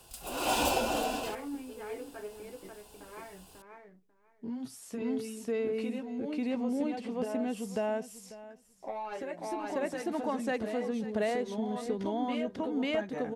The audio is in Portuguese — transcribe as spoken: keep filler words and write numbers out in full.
Não sei, não sei. Eu queria muito, eu queria que, você muito que você me ajudasse. Será que você não, será que você não consegue fazer um empréstimo no seu nome? Eu prometo que eu vou